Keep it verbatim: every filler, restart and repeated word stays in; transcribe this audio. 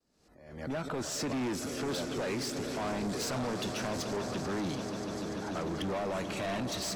Yakos City is the first place to find somewhere to transport debris. I will do all I can to